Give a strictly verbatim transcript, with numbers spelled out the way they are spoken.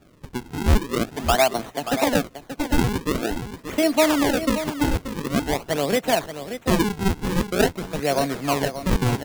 Στην παράδοση. Σύμφωνα με ο Αχτελογρίτσας, πρέπει στο διαγωνισμό